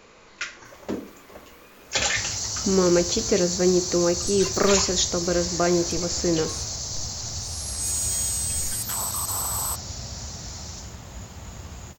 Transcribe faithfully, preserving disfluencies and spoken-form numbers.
Мама читера звонит тумаки и просят, чтобы разбанить его сына.